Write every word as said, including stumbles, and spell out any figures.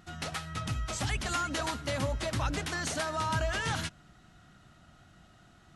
साइकिलां दे उत्ते होके भगत सवार